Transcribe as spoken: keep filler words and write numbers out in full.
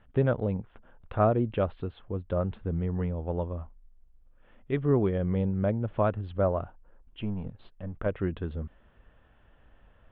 Then at length tardy justice was done to the memory of Oliver. Everywhere men magnified his valour, genius, and patriotism.